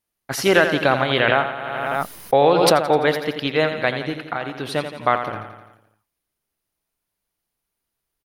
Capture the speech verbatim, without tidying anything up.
Hasieratik amaierara, oholtzako beste kideen gainetik aritu zen Bartra.